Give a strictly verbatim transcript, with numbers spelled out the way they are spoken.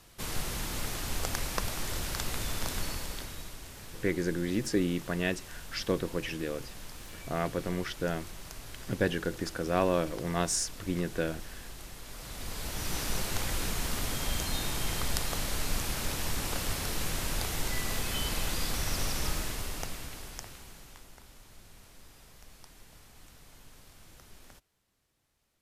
перезагрузиться и понять, что ты хочешь делать. А, потому что, опять же, как ты сказала, у нас принято